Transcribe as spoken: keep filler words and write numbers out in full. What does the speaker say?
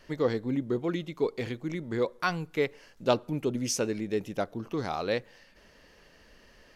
Riequilibrio politico e riequilibrio anche dal punto di vista dell'identità culturale.